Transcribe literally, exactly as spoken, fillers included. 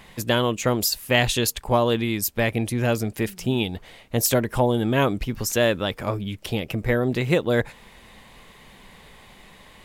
Donald Trump's fascist qualities back in two thousand fifteen and started calling them out, and people said, like, oh, you can't compare him to Hitler.